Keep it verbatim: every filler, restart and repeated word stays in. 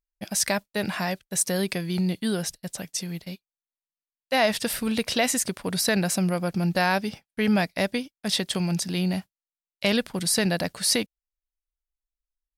og skabte den hype, der stadig gør vinene yderst attraktive i dag. Derefter fulgte klassiske producenter som Robert Mondavi, Brimark Abbey og Chateau Montelena. Alle producenter, der kunne se